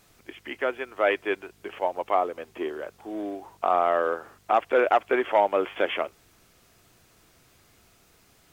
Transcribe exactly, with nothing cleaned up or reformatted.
The Speaker has invited the former parliamentarians who are, after, after the formal session,